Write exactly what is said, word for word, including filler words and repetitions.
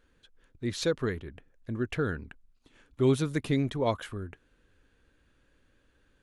They separated and returned, those of the king to Oxford,